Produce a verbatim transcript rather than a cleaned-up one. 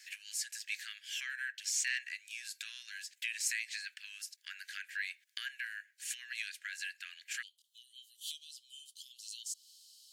It will since become harder to send and use dollars due to sanctions imposed on the country under former U S President Donald Trump. Moreover, Cuba's move comes as